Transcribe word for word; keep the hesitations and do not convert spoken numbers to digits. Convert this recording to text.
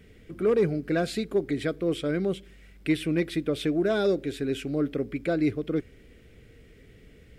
Folclore es un clásico que ya todos sabemos que es un éxito asegurado, que se le sumó el Tropical y es otro